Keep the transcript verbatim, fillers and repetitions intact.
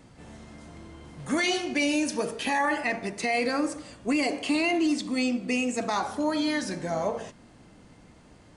Green beans with carrot and potatoes. We had canned these green beans about four years ago.